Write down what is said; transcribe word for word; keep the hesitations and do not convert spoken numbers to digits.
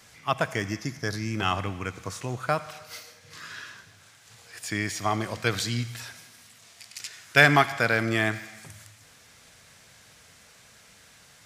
A také děti, kteří náhodou budete poslouchat, chci s vámi otevřít téma, které mě